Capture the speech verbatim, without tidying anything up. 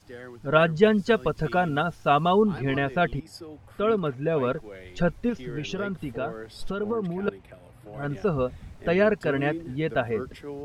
राज्यांच्या पथकांना सामावून घेण्यासाठी तळमजल्यावर छत्तीस विश्रांतिका सर्व मूलसह तयार करण्यात येत आहेत.